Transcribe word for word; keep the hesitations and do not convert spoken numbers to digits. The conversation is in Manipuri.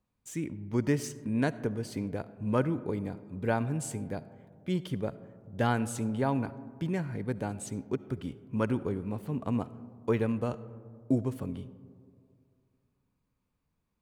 ꯁꯤ ꯕꯨꯙꯤꯁꯠ ꯅꯠꯇꯕꯁꯤꯡꯗ ꯃꯔꯨꯑꯣꯏꯅ ꯕ꯭ꯔꯥꯍꯃꯟꯁꯤꯡꯗ ꯄꯤꯈꯤꯕ ꯗꯥꯟꯁꯤꯡ ꯌꯥꯎꯅ ꯄꯤꯅꯍꯩꯕ ꯗꯥꯟꯁꯤꯡ ꯎꯠꯄꯒꯤ ꯃꯔꯨꯑꯣꯏꯕ ꯃꯐꯝ ꯑꯃ ꯑꯣꯏꯔꯝꯕ ꯎꯕ ꯐꯪꯉꯤ꯫